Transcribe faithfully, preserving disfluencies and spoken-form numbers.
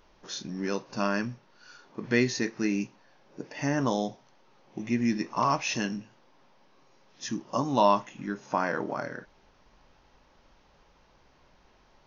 in real time, but basically the panel will give you the option to unlock your FireWire.